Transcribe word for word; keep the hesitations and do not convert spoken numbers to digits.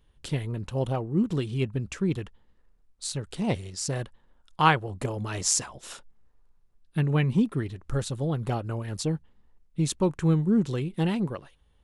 king and told how rudely he had been treated, Sir Kay said, "I will go myself." And when he greeted Percival and got no answer, he spoke to him rudely and angrily.